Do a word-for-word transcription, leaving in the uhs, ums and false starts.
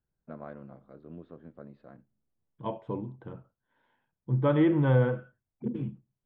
meiner Meinung nach. Also muss auf jeden Fall nicht sein. Absolut. Ja. Und dann eben, äh,